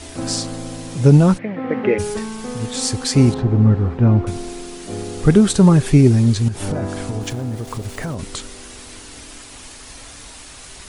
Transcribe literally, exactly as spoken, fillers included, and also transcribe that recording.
The knocking at the gate, which succeeded to the murder of Duncan, produced on my feelings an effect for which I never could account.